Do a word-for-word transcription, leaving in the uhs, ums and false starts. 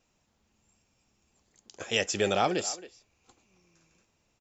а я тебе нравлюсь